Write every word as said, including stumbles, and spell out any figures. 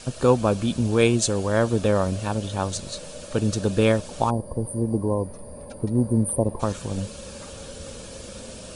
Not go by beaten ways or wherever there are inhabited houses, but into the bare, quiet places of the globe, the regions set apart for them.